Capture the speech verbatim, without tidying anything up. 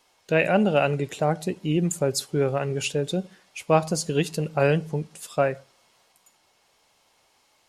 Drei andere Angeklagte, ebenfalls frühere Angestellte, sprach das Gericht in allen Punkten frei.